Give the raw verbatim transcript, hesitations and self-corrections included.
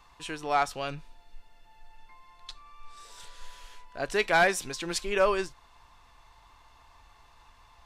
Here's the last one. That's it, guys. Mister Mosquito is